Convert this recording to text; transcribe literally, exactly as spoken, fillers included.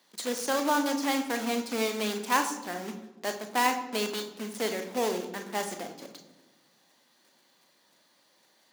It was so long a time for him to remain taciturn that the fact may be considered wholly unprecedented.